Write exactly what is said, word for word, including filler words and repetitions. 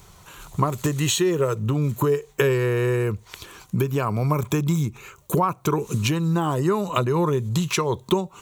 Martedì sera, dunque, eh, vediamo, martedì quattro gennaio alle ore diciotto